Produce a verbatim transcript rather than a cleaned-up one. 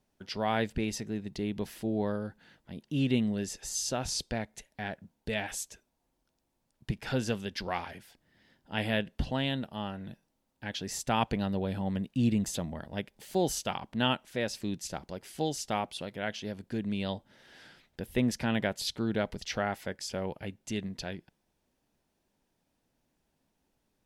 drive basically the day before. My eating was suspect at best because of the drive. I had planned on actually stopping on the way home and eating somewhere, like full stop, not fast food stop, like full stop so I could actually have a good meal. But things kind of got screwed up with traffic, so I didn't. I